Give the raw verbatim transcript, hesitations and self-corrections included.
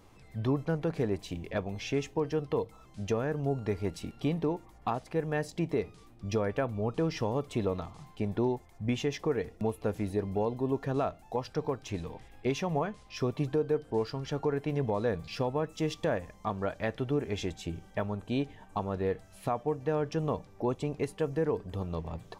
দুর্দান্ত খেলেছি এবং শেষ পর্যন্ত জয়ের মুখ দেখেছি। কিন্তু আজকের ম্যাচটিতে জয়টা মোটেও সহজ ছিল না, কিন্তু বিশেষ করে মুস্তাফিজের বলগুলো খেলা কষ্টকর ছিল। এই সময় সতীর্থদের প্রশংসা করে তিনি বলেন, সবার চেষ্টায় আমরা এতদূর এসেছি, এমনকি আমাদের সাপোর্ট দেওয়ার জন্য কোচিং স্টাফদেরও ধন্যবাদ।